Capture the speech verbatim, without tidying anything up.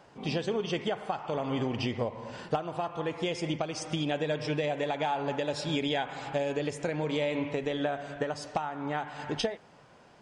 Cioè, se uno dice chi ha fatto l'anno liturgico, l'hanno fatto le chiese di Palestina, della Giudea, della Galle, della Siria, eh, dell'Estremo Oriente, del, della Spagna, cioè